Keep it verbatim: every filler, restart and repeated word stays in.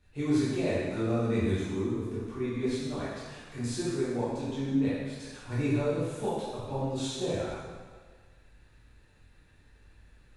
He was again alone in his room of the previous night, considering what to do next, when he heard a foot upon the stair.